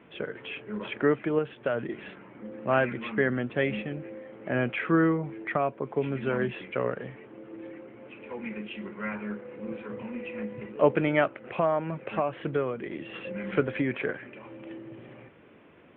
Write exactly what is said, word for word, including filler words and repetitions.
Research, scrupulous studies, live experimentation, and a true tropical Missouri story. She told me that she would rather lose her only chance to opening up P O M possibilities for the future.